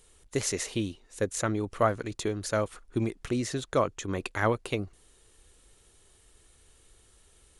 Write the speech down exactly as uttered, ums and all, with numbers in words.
"This is he," said Samuel privately to himself, "whom it pleases God to make our king."